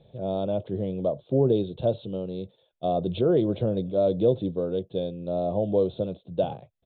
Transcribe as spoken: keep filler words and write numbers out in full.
uh, and after hearing about four days of testimony, uh, the jury returned a uh, guilty verdict, and uh, homeboy was sentenced to die.